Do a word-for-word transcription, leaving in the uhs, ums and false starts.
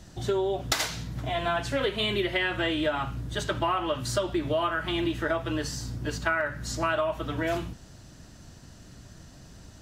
tool, and uh, it's really handy to have a uh, just a bottle of soapy water handy for helping this this tire slide off of the rim.